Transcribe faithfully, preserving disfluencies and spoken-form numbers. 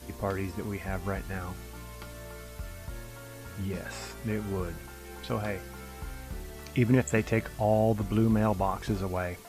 parties that we have right now. Yes, it would. So hey, even if they take all the blue mailboxes away,